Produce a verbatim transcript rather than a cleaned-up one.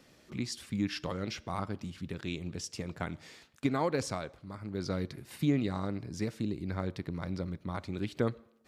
möglichst viel Steuern spare, die ich wieder reinvestieren kann. Genau deshalb machen wir seit vielen Jahren sehr viele Inhalte gemeinsam mit Martin Richter.